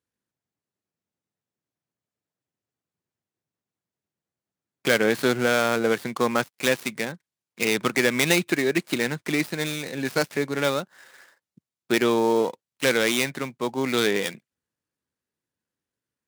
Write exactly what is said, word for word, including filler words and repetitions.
Claro, eso es la, la versión como más clásica, eh, porque también hay historiadores chilenos que le dicen el, el desastre de Curalaba, pero claro, ahí entra un poco lo de